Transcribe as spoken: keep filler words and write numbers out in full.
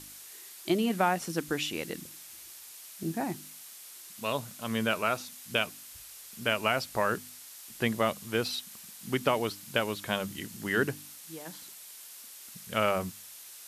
Any advice is appreciated. Okay. Well, I mean, that last that that last part, think about this, we thought was that was kind of weird. Yes. Uh,